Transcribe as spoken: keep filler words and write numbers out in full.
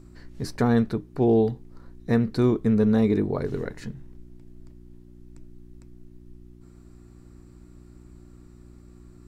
is trying to pull M two in the negative y direction.